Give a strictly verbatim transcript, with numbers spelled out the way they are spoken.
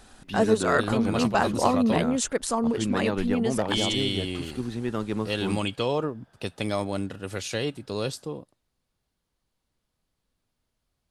Others are opinions about long manuscripts on which my opinion is based. El monitor, que tenga buen refresh rate y todo esto.